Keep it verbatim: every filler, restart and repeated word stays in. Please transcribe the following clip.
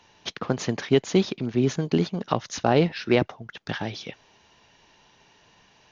konzentriert sich im Wesentlichen auf zwei Schwerpunktbereiche.